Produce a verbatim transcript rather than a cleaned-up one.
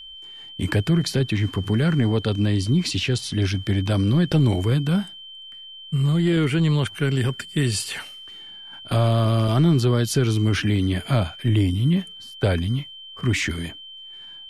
и которые, кстати, очень популярны. Вот одна из них сейчас лежит передо мной. Это новая, да? Ну, ей уже немножко лет есть. А, она называется «Размышления о Ленине, Сталине, Хрущеве».